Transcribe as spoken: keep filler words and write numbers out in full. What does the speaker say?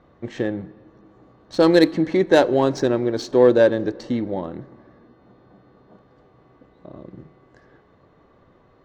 function. So I'm going to compute that once, and I'm going to store that into T one. Um,